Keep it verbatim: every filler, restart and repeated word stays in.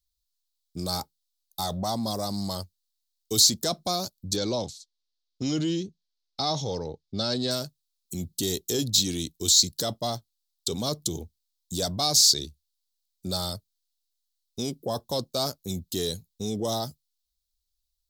na agba mara mma. Osikapa jollof, nri ahụrụ n'anya nke ejiri osikapa, tomato, yabasị na ngwakọta nke ngwa